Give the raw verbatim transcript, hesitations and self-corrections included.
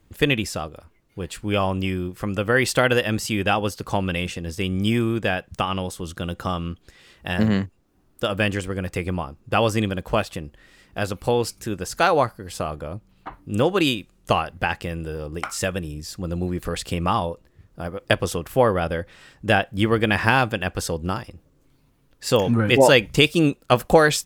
Infinity Saga, which we all knew from the very start of the M C U, that was the culmination, is they knew that Thanos was going to come and mm-hmm. the Avengers were going to take him on. That wasn't even a question. As opposed to the Skywalker Saga, nobody thought back in the late seventies when the movie first came out, uh, episode four rather, that you were going to have an episode nine. So right. it's well, like taking, of course,